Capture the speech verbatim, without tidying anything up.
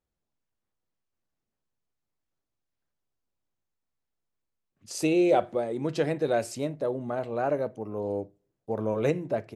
Sí, apa- y mucha gente la siente aún más larga por lo, por lo lenta que